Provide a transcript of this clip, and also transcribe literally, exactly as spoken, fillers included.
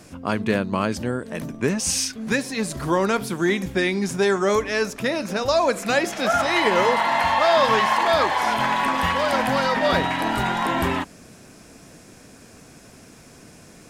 I'm Dan Meisner, and this... This is Grown-Ups Read Things They Wrote as Kids. Hello, it's nice to see you. Holy smokes. Boy, oh boy, oh boy.